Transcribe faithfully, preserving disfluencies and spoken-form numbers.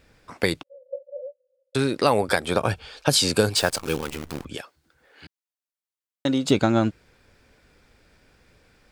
被，就是让我感觉到，哎、欸，他其实跟其他长辈完全不一样。理解刚刚